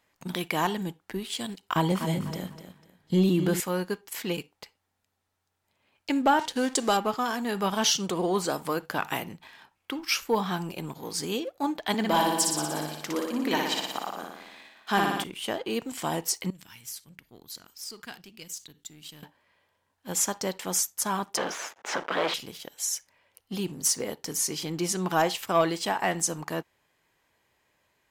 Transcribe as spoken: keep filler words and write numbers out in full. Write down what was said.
Regale mit Büchern, alle Wände, liebevoll gepflegt. Im Bad hüllte Barbara eine überraschend rosa Wolke ein, Duschvorhang in Rosé und eine Badezimmergarnitur in gleicher Farbe. Handtücher ebenfalls in weiß und rosa, sogar die Gästetücher. Es hatte etwas Zartes, Zerbrechliches, Liebenswertes sich in diesem Reich fraulicher Einsamkeit